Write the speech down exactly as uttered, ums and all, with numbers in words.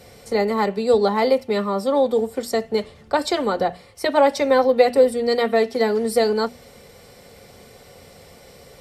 Məsələni hərbi yolla həll etməyə hazır olduğu fürsətini qaçırmadı. Separatçı məğlubiyyəti özündən əvvəlkilərin üzərinə